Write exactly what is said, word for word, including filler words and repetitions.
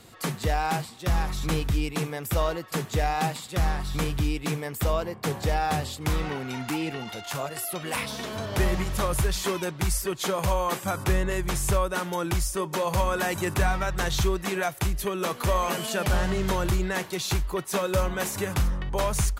تو جشن جشن میگیریم امسال تو جشن جشن میگیریم امسال تو جشن میمونیم بیرون تا چهار صبحش. ببی تازه شده بیست و چهار پا بنویس آدم و لیست و باحال. اگه دعوت نشدی رفتی تو لاکار. امشب بنی مالی نکشی کتالار مسکه باس